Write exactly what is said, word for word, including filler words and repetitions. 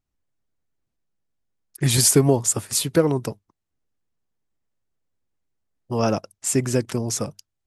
Et justement, ça fait super longtemps. Voilà, c'est exactement ça.